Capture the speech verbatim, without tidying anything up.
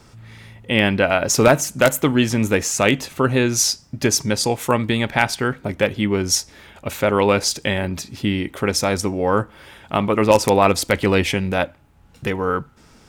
And uh, so that's that's the reasons they cite for his dismissal from being a pastor, like that he was a Federalist and he criticized the war. Um, but there's also a lot of speculation that they were